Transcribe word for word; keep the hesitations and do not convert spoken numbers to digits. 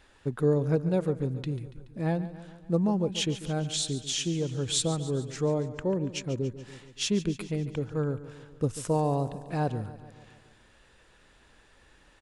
The girl had never been deep, and the moment she fancied she and her son were drawing toward each other, she became to her the thawed adder.